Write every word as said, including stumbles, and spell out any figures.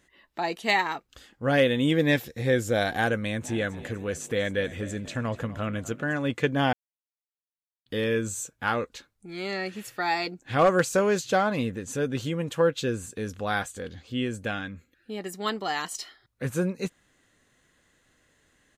by Cap. Right, and even if his uh, adamantium could withstand it, his internal components apparently could not. Is out. Yeah, he's fried. However, so is Johnny. So the Human Torch is, is blasted. He is done. He had his one blast. It's an... It's...